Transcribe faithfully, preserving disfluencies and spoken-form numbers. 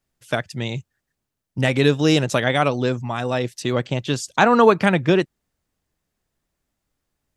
affect me negatively. And it's like, I got to live my life too. I can't just, I don't know what kind of good it